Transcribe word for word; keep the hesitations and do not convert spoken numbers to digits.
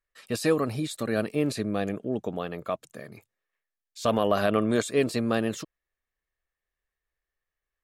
ja seuran historian ensimmäinen ulkomainen kapteeni. Samalla hän on myös ensimmäinen su-